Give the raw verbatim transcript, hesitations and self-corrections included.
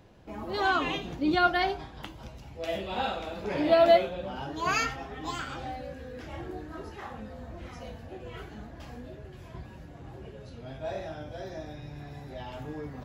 Biết không? Đi vô đi. Đi vô đi. Cái cái gà nuôi mà